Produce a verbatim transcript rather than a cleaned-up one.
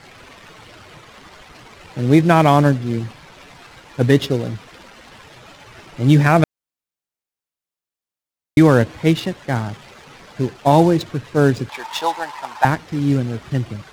And we've not honored you habitually. And you haven't. You are a patient God who always prefers that your children come back to you in repentance